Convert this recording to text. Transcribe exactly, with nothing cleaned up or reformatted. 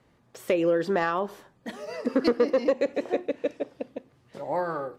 sailor's mouth. Or